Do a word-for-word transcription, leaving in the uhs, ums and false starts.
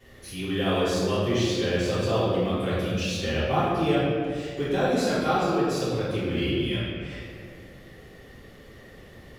являлась латышская социал-демократическая партия, пытались оказывать сопротивление.